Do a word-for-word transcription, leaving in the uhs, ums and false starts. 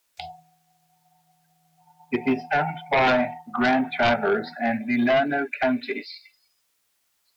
It is owned by Grand Traverse and Leelanau counties.